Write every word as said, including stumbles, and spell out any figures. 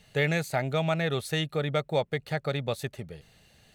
ତେଣେ ସାଙ୍ଗମାନେ ରୋଷେଇ କରିବାକୁ ଅପେକ୍ଷା କରି ବସିଥିବେ ।